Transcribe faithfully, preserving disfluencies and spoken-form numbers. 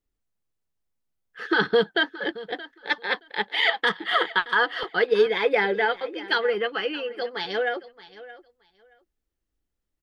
Ờ, ủa vậy nãy giờ đâu có cái câu này đâu phải câu mẹo đâu.